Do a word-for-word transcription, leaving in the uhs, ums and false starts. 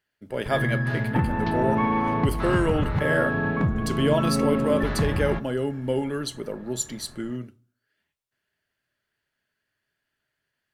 by having a picnic in the garden with her old pair, and to be honest, I'd rather take out my own molars with a rusty spoon.